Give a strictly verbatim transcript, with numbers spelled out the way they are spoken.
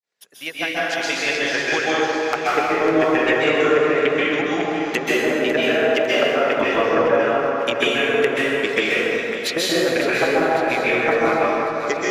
diez años y seis meses después, hasta que